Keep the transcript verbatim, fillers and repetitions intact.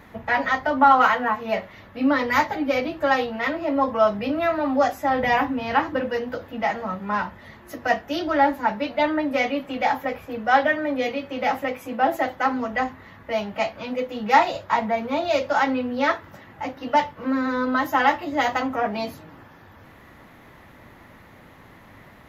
atau bawaan lahir, di mana terjadi kelainan hemoglobin yang membuat sel darah merah berbentuk tidak normal, seperti bulan sabit, dan menjadi tidak fleksibel dan menjadi tidak fleksibel serta mudah lengket. Yang ketiga adanya yaitu anemia akibat masalah kesehatan kronis.